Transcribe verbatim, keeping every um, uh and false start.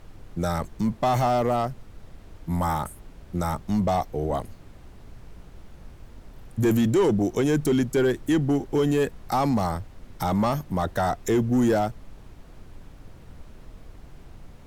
na mpaghara ma na mba ụwa. Davido bụ onye tolitere ịbụ onye ama ama maka egwu ya